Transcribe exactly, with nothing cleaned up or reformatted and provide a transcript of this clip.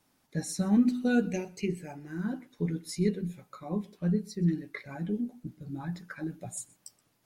Das Centre d'Artisanat produziert und verkauft traditionelle Kleidung und bemalte Kalebassen.